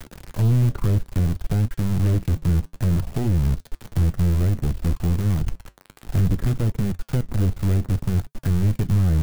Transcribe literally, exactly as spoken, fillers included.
Only Christ's satisfaction, righteousness, and holiness make me righteous before God. And because I can accept this righteousness and make it mine,